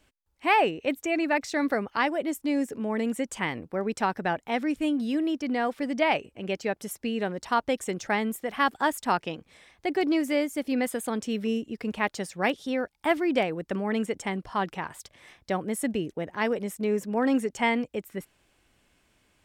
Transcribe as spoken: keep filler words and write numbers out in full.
Hey, it's Danny Beckstrom from Eyewitness News Mornings at ten, where we talk about everything you need to know for the day and get you up to speed on the topics and trends that have us talking. The good news is, if you miss us on T V, you can catch us right here every day with the Mornings at ten podcast. Don't miss a beat with Eyewitness News Mornings at ten. It's the